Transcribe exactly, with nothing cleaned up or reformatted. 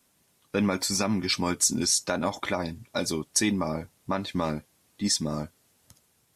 Wenn mal zusammengeschmolzen ist, dann auch klein, also zehnmal, manchmal, diesmal.